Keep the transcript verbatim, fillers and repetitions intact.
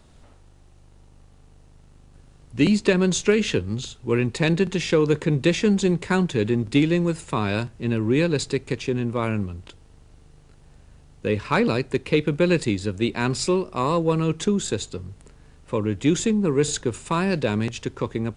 These demonstrations were intended to show the conditions encountered in dealing with fire in a realistic kitchen environment. They highlight the capabilities of the Ansell R one oh two system for reducing the risk of fire damage to cooking appliances.